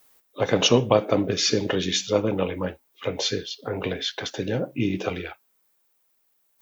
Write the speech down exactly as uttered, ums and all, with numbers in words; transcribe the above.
La cançó va també ser enregistrada en alemany, francès, anglès, castellà i italià.